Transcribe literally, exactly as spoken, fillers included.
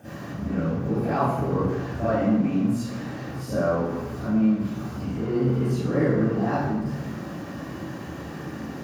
you know, look out for by any means. So, I mean, it, it's rare, but it happens.